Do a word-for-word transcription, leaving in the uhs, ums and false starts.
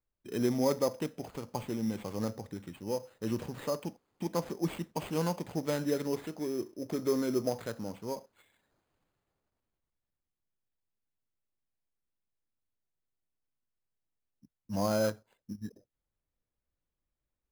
Elle est moins adaptée pour faire passer le message à n'importe qui, tu vois. Et je trouve ça tout, tout à fait aussi passionnant que trouver un diagnostic ou, ou que donner le bon traitement, tu vois. Ouais,